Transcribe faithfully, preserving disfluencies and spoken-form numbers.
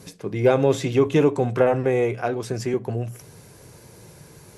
Esto, digamos, si yo quiero comprarme algo sencillo como un